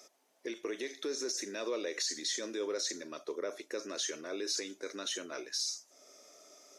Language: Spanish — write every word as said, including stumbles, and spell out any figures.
El proyecto es destinado a la exhibición de obras cinematográficas nacionales e internacionales.